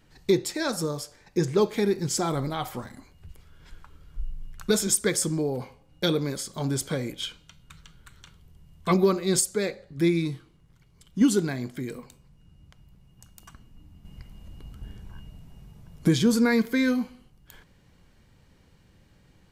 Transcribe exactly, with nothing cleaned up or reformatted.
it tells us it's located inside of an iframe. Let's inspect some more elements on this page. I'm going to inspect the username field. This username field,